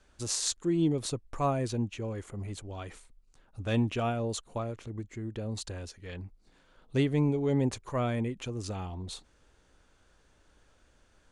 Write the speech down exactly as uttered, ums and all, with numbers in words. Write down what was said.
a scream of surprise and joy from his wife, and then Giles quietly withdrew downstairs again, leaving the women to cry in each other's arms.